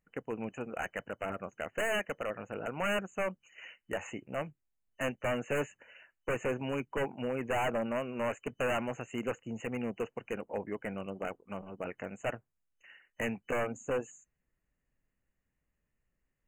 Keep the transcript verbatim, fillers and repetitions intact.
que pues muchos hay que prepararnos café, hay que prepararnos el almuerzo y así, ¿no? Entonces, pues es muy muy dado, ¿no? No es que pedamos así los quince minutos porque obvio que no nos va no nos va a alcanzar. Entonces,